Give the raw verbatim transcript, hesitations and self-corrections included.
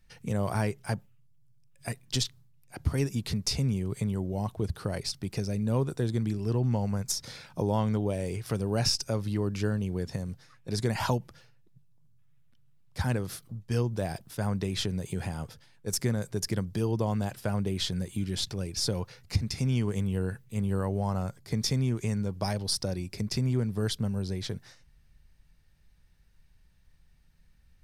you know, I, I, I just, I pray that you continue in your walk with Christ, because I know that there's going to be little moments along the way for the rest of your journey with him that is going to help kind of build that foundation that you have. That's going to, that's going to build on that foundation that you just laid. So continue in your, in your Awana, continue in the Bible study, continue in verse memorization.